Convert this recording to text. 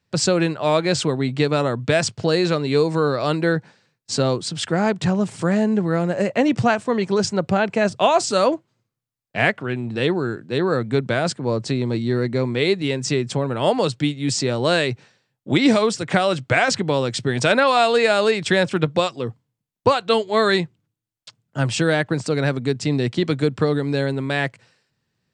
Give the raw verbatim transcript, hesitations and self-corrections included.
episode in August where we give out our best plays on the over or under. So subscribe, tell a friend. We're on a, any platform you can listen to podcasts. Also, Akron, they were they were a good basketball team a year ago, made the N C double A tournament, almost beat U C L A. We host the college basketball experience. I know Ali Ali transferred to Butler, but don't worry. I'm sure Akron's still going to have a good team. They keep a good program there in the M A C.